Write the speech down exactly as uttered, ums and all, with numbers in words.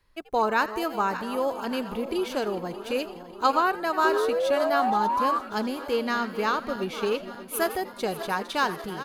પૌરાત્યવાદીઓ અને બ્રિટિશરો વચ્ચે અવારનવાર શિક્ષણના માધ્યમ અને તેના વ્યાપ વિશે સતત ચર્ચા ચાલતી.